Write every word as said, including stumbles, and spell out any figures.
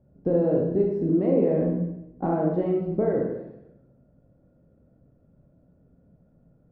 the Dixon mayor, uh, James Burke.